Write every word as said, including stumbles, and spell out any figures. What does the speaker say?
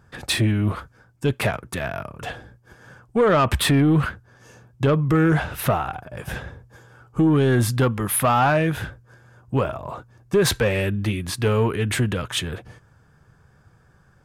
to the countdown. We're up to number five. Who is number five? Well, this band needs no introduction.